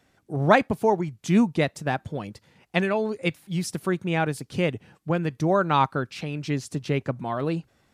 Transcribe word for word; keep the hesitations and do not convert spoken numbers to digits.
right before we do get to that point, and it only it used to freak me out as a kid when the door knocker changes to Jacob Marley.